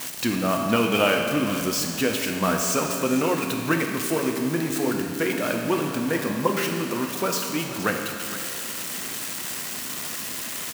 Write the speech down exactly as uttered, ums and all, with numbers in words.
Do not know that I approve of the suggestion myself, but in order to bring it before the committee for debate, I am willing to make a motion that the request be granted.